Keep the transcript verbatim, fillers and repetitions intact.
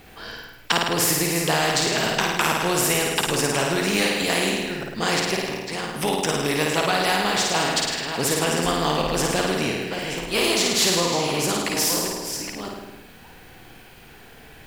a possibilidade, a, a aposent, aposentadoria, e aí, mais tempo, voltando ele a trabalhar, mais tarde, você fazer uma nova aposentadoria. E aí a gente chegou à conclusão que isso